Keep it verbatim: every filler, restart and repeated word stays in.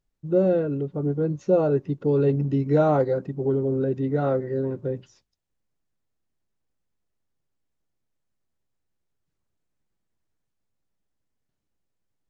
Bello, fammi pensare, tipo Lady Gaga, tipo quello con Lady Gaga, che ne pensi?